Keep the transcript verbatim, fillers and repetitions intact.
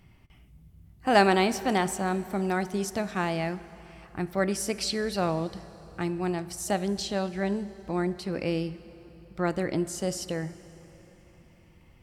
Hello, my name is Vanessa. I'm from Northeast Ohio. I'm forty-six years old. I'm one of seven children born to a brother and sister.